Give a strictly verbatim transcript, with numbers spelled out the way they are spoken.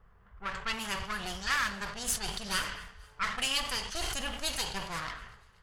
Work பண்ணி வைப்போம் இல்லைங்களா, அந்த பீஸ் வைக்கல, அப்படியே தைச்சி திருப்பி தைக்க போகிறேன்.